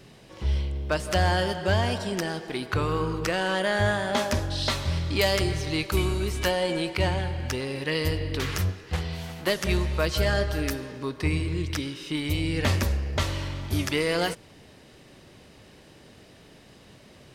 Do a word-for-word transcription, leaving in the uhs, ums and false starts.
Поставят байки на прикол в гараж, я извлеку из тайника беретту, допью початую бутыль кефира и бело...